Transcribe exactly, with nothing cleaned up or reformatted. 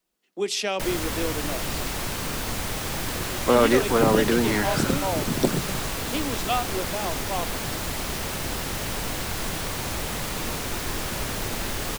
which shall be revealed in us. What are, you know, what are we doing here? He was not without problems.